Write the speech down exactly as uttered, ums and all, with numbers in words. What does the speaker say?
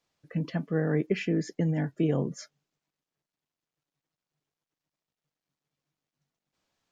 contemporary issues in their fields.